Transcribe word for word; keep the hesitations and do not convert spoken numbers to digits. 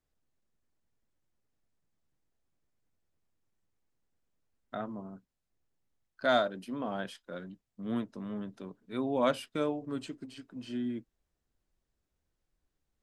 Ah, mano. Cara, demais, cara. Muito, muito. Eu acho que é o meu tipo de, de